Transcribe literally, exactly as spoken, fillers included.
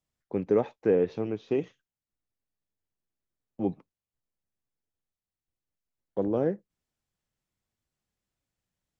كنت رحت شرم الشيخ و... والله